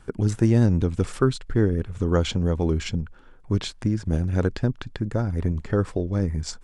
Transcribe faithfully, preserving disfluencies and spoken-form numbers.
It was the end of the first period of the Russian Revolution, which these men had attempted to guide in careful ways.